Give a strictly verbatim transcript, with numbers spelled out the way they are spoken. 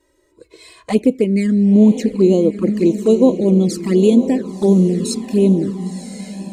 Hay que tener mucho cuidado porque el fuego o nos calienta o nos quema.